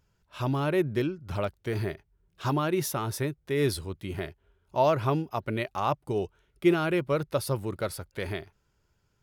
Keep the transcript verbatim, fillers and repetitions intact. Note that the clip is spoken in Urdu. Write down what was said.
ہمارے دل دھڑکتے ہیں، ہماری سانسیں تیز ہوتی ہیں اور ہم اپنے آپ کو کنارے پر تصور کر سکتے ہیں۔